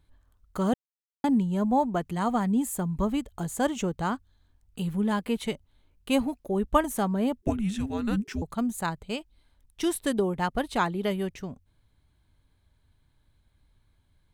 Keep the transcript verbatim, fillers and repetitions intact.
કરના નિયમો બદલાવાની સંભવિત અસર જોતાં, એવું લાગે છે કે હું કોઈ પણ સમયે પડી જવાના જોખમ સાથે ચુસ્ત દોરડા પર ચાલી રહ્યો છું.